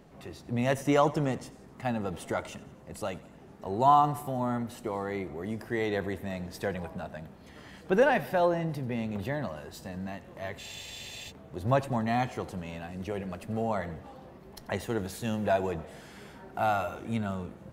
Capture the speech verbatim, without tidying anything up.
Just, I mean, that's the ultimate kind of obstruction. It's like a long form story where you create everything starting with nothing. But then I fell into being a journalist, and that actually was much more natural to me, and I enjoyed it much more. And I sort of assumed I would, uh, you know,